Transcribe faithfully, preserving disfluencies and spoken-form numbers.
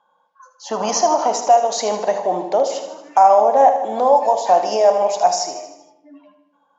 Si hubiésemos estado siempre juntos, ahora no gozaríamos así.